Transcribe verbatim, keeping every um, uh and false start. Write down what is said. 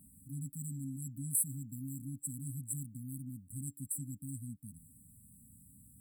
ଦରକାର ମୂଲ୍ୟ ଦୁଇଶହ ଡଲାରରୁ ଚାରି ହଜାର ଡଲାର ମଧ୍ୟରେ କିଛି ଗୋଟାଏ ହୋଇପାରେ।